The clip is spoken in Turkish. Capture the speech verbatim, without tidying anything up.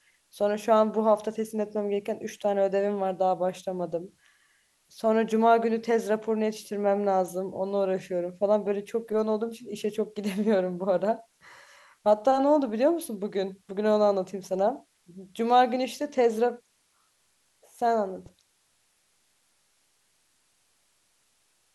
Sonra şu an bu hafta teslim etmem gereken üç tane ödevim var, daha başlamadım. Sonra cuma günü tez raporunu yetiştirmem lazım. Onunla uğraşıyorum falan. Böyle çok yoğun olduğum için işe çok gidemiyorum bu ara. Hatta ne oldu biliyor musun bugün? Bugün onu anlatayım sana. Cuma günü işte tez rap... Sen anlat.